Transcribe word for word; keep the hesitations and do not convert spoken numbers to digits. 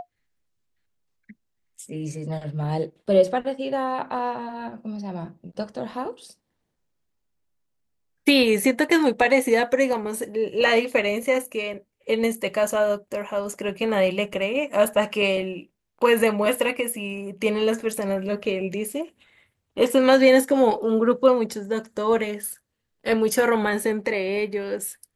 Sí, sí, es normal. Pero es parecida a, ¿cómo se llama? Doctor House. Sí, siento que es muy parecida, pero digamos, la diferencia es que en, en este caso a Doctor House creo que nadie le cree hasta que él pues demuestra que sí tienen las personas lo que él dice. Esto más bien es como un grupo de muchos doctores, hay mucho romance entre ellos.